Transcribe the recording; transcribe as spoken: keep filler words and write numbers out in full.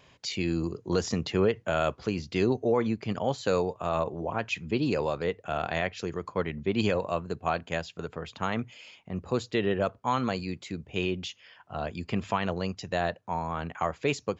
to listen to it, uh, please do. Or you can also uh, watch video of it. Uh, I actually recorded video of the podcast for the first time and posted it up on my YouTube page. Uh, you can find a link to that on our Facebook